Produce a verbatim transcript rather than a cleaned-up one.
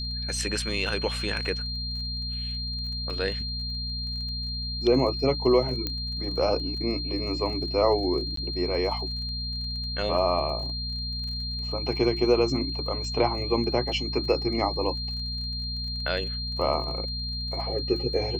حس جسمي هيروح فيها كده ولا ايه؟ زي ما قلت لك كل واحد بيبقى ليه ليه النظام بتاعه اللي بيريحه. ف... اه فانت كده كده لازم تبقى مستريح على النظام بتاعك عشان تبدأ تبني عضلات. ايوه. ف حتة